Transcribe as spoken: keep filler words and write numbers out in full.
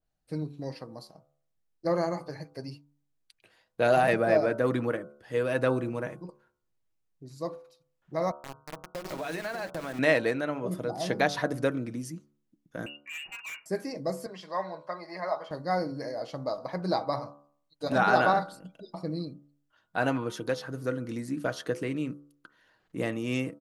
ألفين واتناشر مثلا، الدوري هيروح في الحته دي. لا لا، عارف هيبقى هيبقى انت. دوري مرعب، هيبقى دوري مرعب. بالظبط. لا لا. وبعدين انا اتمناه، لان انا ما بشجعش حد في الدوري الانجليزي. سيتي بس مش اللي هو منتمي ليها، لا بشجعها لل- عشان ب- بحب لعبها. بحب لا لعبها انا، في سبع سنين. انا ما بشجعش حد في الدوري الانجليزي، فعشان كده تلاقيني يعني ايه